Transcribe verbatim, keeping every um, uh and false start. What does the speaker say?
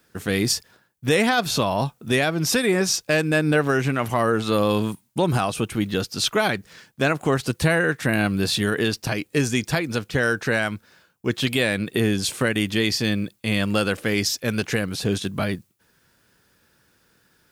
face. They have Saw, they have Insidious, and then their version of Horrors of Blumhouse, which we just described. Then, of course, the Terror Tram this year is tit- is the Titans of Terror Tram, which, again, is Freddy, Jason, and Leatherface, and the tram is hosted by